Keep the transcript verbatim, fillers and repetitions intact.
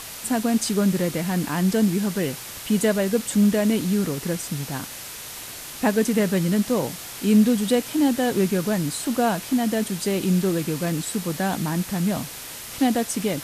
사관 직원들에 대한 안전 위협을 비자 발급 중단의 이유로 들었습니다. 바거지 대변인은 또 인도 주재 캐나다 외교관 수가 캐나다 주재 인도 외교관 수보다 많다며 캐나다 측에